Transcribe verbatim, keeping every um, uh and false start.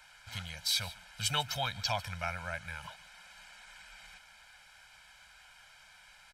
yet, so there's no point in talking about it right now.